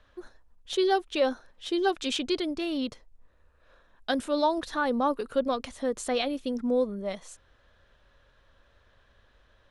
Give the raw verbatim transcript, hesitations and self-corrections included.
She loved you. She loved you. She did indeed. And for a long time, Margaret could not get her to say anything more than this.